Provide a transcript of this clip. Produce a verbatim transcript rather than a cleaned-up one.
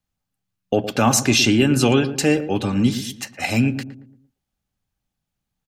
Ob das geschehen sollte oder nicht, hängt